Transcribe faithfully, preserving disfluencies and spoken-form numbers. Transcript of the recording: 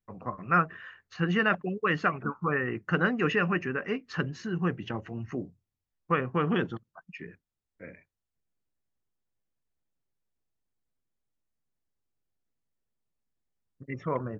状况。那呈现在风味上就会，可能有些人会觉得，哎，层次会比较丰富，会会会有这种感觉。对，没错没